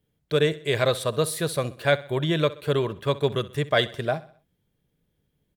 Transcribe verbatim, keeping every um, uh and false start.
ତ୍ବରେ ଏହାର ସଦସ୍ୟ ସଂଖ୍ୟା କୋଡ଼ିଏ ଲକ୍ଷରୁ ଊର୍ଦ୍ଧ୍ବକୁ ବୃଦ୍ଧି ପାଇଥିଲା ।